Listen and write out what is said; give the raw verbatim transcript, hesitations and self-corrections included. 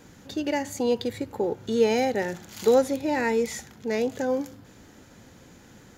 Que gracinha que ficou. E era doze reais, né? Então,